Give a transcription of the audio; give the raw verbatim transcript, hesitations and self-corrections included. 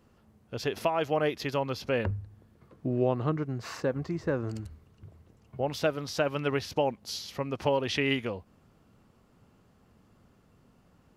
Has hit five one eighties on the spin. one hundred seventy-seven. one seventy-seven the response from the Polish Eagle.